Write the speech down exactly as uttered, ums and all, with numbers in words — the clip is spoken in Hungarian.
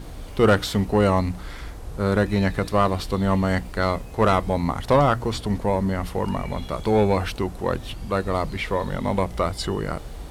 törekszünk olyan regényeket választani, amelyekkel korábban már találkoztunk valamilyen formában, tehát olvastuk, vagy legalábbis valamilyen adaptációját